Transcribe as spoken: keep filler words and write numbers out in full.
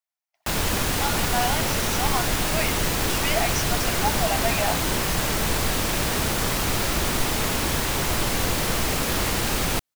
Un appareil se sort un couteau et est tué accidentellement dans la bagarre.